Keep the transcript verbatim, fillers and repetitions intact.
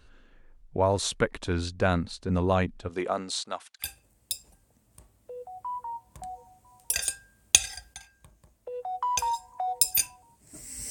while spectres danced in the light of the unsnuffed.